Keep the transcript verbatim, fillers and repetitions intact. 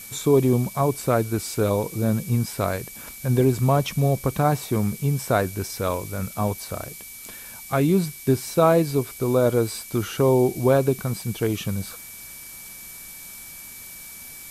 sodium outside the cell than inside, and there is much more potassium inside the cell than outside. I used the size of the letters to show where the concentration is